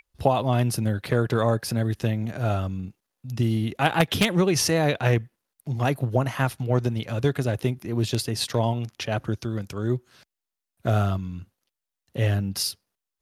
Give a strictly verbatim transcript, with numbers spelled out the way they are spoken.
plot lines and their character arcs and everything. Um, the I, I can't really say I, I like one half more than the other because I think it was just a strong chapter through and through. Um, and